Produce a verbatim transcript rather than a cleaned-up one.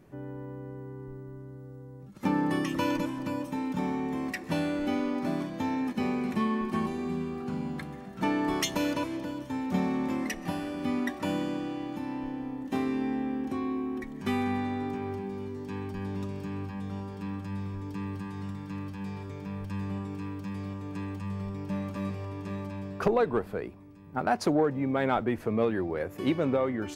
Calligraphy. Now that's a word you may not be familiar with, even though you're